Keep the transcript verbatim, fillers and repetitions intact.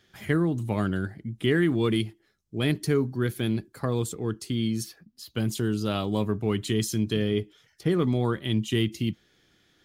Harold Varner, Gary Woody, Lanto Griffin, Carlos Ortiz, Spencer's uh, lover boy Jason Day, Taylor Moore, and J T